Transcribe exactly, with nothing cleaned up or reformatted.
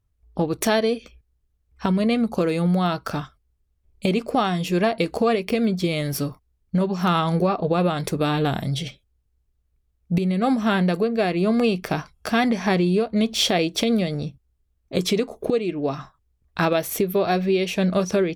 obutare hamwe n'emikoro y'omwaka erikwanjura ekworeka emigyenzo n'obuhangwa obw'abantu barangi. Biine n'omuhanda gw'egaari y'omwika kandi hariyo n'ekishayi ky'enyonyi ekiri kukurirwa aba Civil Aviation Authority